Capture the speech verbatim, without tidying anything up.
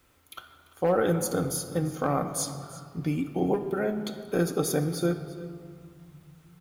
For instance, in France, the overprint is a semicircle.